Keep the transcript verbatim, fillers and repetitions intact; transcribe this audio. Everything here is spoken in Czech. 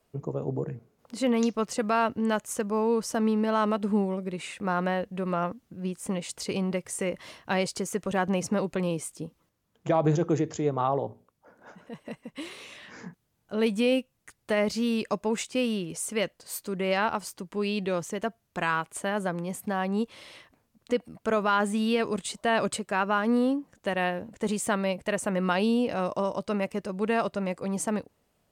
doplňkové obory. Že není potřeba nad sebou samými lámat hůl, když máme doma víc než tři indexy a ještě si pořád nejsme úplně jistí. Já bych řekl, že tři je málo. Lidi, kteří opouštějí svět studia a vstupují do světa práce a zaměstnání, ty provází je určité očekávání, které, kteří sami, které sami mají o, o tom, jak je to bude, o tom, jak oni sami